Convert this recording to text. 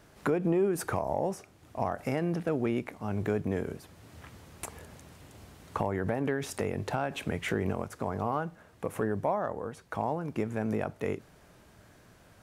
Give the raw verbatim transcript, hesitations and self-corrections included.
Good news calls are end the week on good news. Call your vendors, stay in touch, make sure you know what's going on. But for your borrowers, call and give them the update.